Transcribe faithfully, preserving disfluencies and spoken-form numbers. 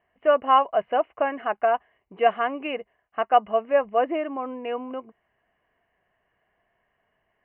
चो भाव असफ खान हाका जहांगीर हाका भव्य वझीर म्हूण नेमणूक